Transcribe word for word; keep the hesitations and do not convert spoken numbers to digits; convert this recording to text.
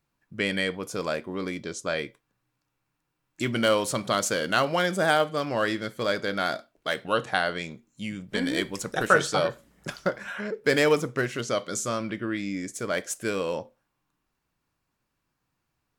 being able to like really just like, even though sometimes said not wanting to have them or even feel like they're not like worth having, you've been mm-hmm. able to push yourself, been able to push yourself in some degrees to like still